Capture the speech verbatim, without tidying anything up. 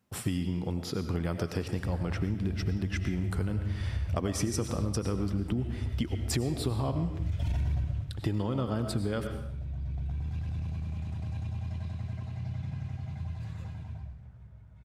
aufwiegen und äh, brillante Technik auch mal schwindlig, schwindlig spielen können. Aber ich sehe es auf der anderen Seite ein bisschen wie du, die Option zu haben, den Neuner reinzuwerfen.